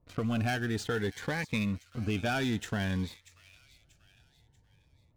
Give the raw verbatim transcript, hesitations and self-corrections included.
from when Hagerty started tracking the value trends